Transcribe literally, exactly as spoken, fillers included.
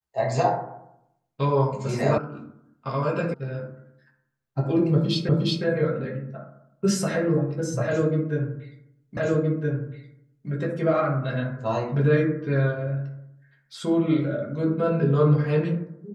اجزاء اه كتير بس قوي. لا، اوعدك هتقول لي مفيش مفيش تاني ولا ايه؟ قصة حلوة، قصة حلوة جدا، حلوة جدا. بتحكي بقى عن آه، طيب. بداية آه، سول جودمان اللي هو المحامي،